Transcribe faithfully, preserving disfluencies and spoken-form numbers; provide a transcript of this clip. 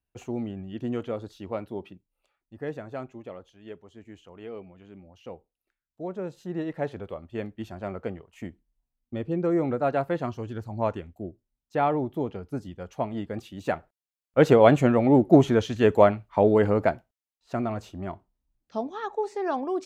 书名你一听就知道是奇幻作品，你可以想象主角的职业不是去狩猎恶魔就是魔兽。不过这系列一开始的短片比想象的更有趣，每篇都用了大家非常熟悉的童话典故，加入作者自己的创意跟奇想，而且完全融入故事的世界观，毫无违和感，相当的奇妙。童话故事融入